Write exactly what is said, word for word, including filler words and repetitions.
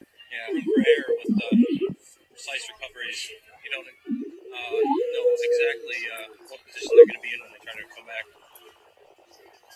Yeah, rare with uh, precise recoveries. You don't uh, know exactly uh, what position they're going to be in when they try to come back.